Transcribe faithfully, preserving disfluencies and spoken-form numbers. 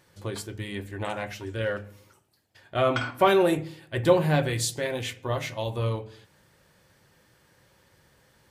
place to be if you're not actually there. Um, finally, I don't have a Spanish brush, although